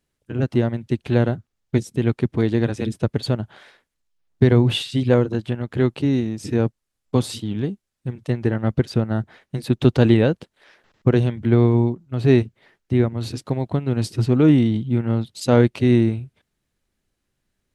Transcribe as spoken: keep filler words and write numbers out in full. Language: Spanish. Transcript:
relativamente clara, pues, de lo que puede llegar a ser esta persona. Pero ush, sí, la verdad, yo no creo que sea posible entender a una persona en su totalidad. Por ejemplo, no sé, digamos, es como cuando uno está solo y, y uno sabe que